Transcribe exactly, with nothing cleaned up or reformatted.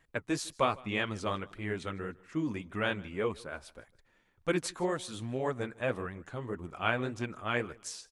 At this spot the Amazon appears under a truly grandiose aspect, but its course is more than ever encumbered with islands and islets,